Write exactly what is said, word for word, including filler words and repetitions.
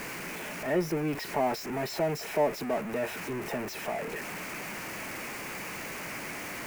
As the weeks passed, my son's thoughts about death intensified.